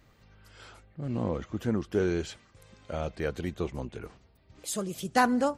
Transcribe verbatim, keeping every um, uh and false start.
No, no, escuchen ustedes a Teatritos Montero. Solicitando